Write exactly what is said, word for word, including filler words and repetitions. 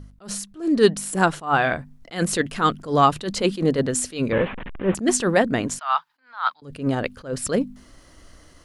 "A splendid sapphire," answered Count Golofta, taking it in his finger, but as Mister Redmayne saw, not looking at it closely.